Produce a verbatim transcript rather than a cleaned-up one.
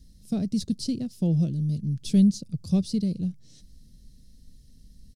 for at diskutere forholdet mellem trends og kropsidealer,